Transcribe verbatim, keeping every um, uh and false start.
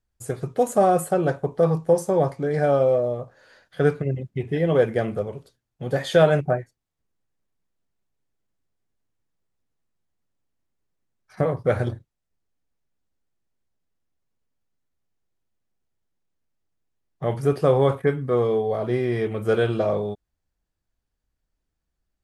بس في الطاسة أسهل لك، حطها في الطاسة وهتلاقيها خدت من الناحيتين وبقت جامدة برضه، وتحشيها اللي أنت عايزه. فعلا. أو بالذات لو هو كريب وعليه موتزاريلا أو